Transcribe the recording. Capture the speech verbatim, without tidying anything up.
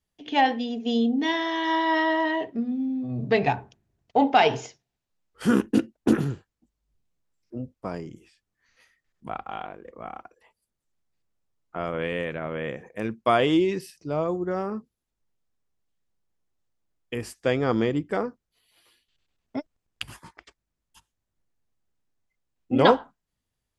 Hay que adivinar. Mm, venga, un país. Un país. Vale, vale. A ver, a ver. El país, Laura, está en América. ¿No? No.